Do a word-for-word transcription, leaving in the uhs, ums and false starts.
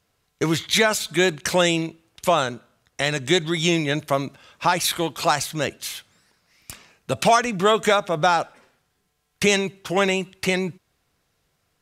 It was just good, clean fun and a good reunion from high school classmates. The party broke up about ten twenty, ten